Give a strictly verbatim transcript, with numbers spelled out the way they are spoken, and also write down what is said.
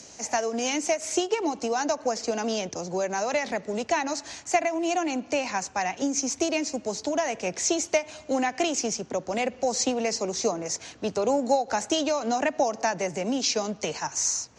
estadounidense sigue motivando cuestionamientos. Gobernadores republicanos se reunieron en Texas para insistir en su postura de que existe una crisis y proponer posibles soluciones. Víctor Hugo Castillo nos reporta desde Mission, Texas.